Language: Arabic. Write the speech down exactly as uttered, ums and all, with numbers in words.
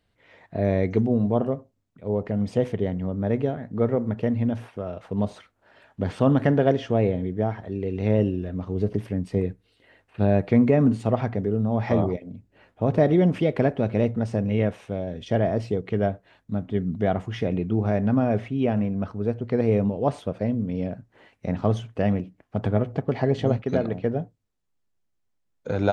آه، جابه من بره. هو كان مسافر يعني، هو لما رجع جرب مكان هنا في في مصر. بس هو المكان ده غالي شوية يعني، بيبيع اللي هي المخبوزات الفرنسية. فكان جامد الصراحة، كان بيقولوا ان هو حلو اه. يعني. هو تقريبا في اكلات واكلات مثلا اللي هي في شرق اسيا وكده ما بت- بيعرفوش يقلدوها، انما في يعني المخبوزات وكده هي وصفة، فاهم هي يعني خلاص بتتعمل. فانت جربت تاكل حاجة شبه كده ممكن قبل اه. كده؟